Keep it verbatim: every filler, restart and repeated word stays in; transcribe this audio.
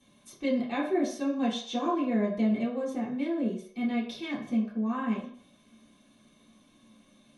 It's been ever so much jollier than it was at Millie's, and I can't think why.